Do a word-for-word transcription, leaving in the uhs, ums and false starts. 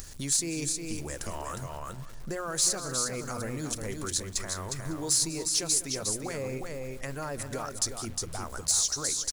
You see, he went on, there are seven or eight other newspapers in town who will see it just the other way, and I've got to keep the balance straight.